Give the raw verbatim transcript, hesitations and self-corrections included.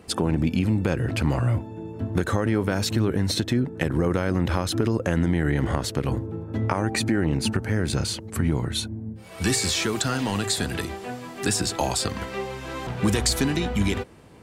it's going to be even better tomorrow. The Cardiovascular Institute at Rhode Island Hospital and the Miriam Hospital. Our experience prepares us for yours. This is Showtime on Xfinity. This is awesome. With Xfinity, you get